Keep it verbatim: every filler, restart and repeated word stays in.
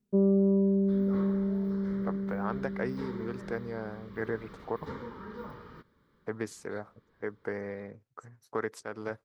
طب عندك أي ميول تانية غير الكورة؟ تحب السباحة؟ تحب كرة سلة؟